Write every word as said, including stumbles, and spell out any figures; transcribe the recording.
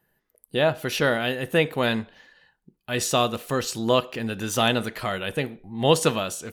Yeah, for sure. I, I think when I saw the first look and the design of the card, I think most of us, if